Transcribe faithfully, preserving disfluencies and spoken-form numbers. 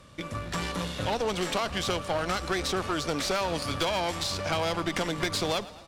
All the ones we've talked to so far, not great surfers themselves. The dogs, however, becoming big celebrities.